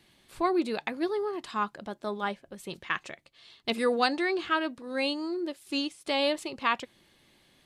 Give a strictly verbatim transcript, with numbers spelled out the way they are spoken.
Before we do, I really want to talk about the life of Saint Patrick. If you're wondering how to bring the feast day of Saint Patrick